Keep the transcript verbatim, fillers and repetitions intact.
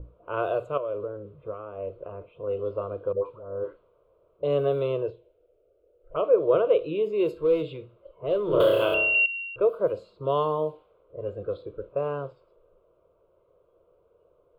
Uh, that's how I learned to drive, actually, was on a go-kart. And, I mean, it's probably one of the easiest ways you can learn how to... Go-kart is small, it doesn't go super fast.